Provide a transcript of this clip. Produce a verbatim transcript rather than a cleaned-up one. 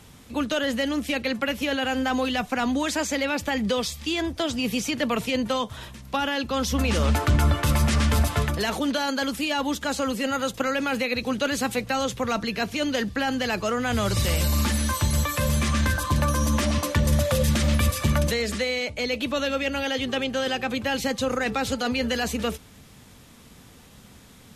Agricultores denuncia que el precio del arándano y la frambuesa se eleva hasta el doscientos diecisiete por ciento para el consumidor. La Junta de Andalucía busca solucionar los problemas de agricultores afectados por la aplicación del plan de la Corona Norte. Desde el equipo de gobierno en el Ayuntamiento de la capital se ha hecho repaso también de la situación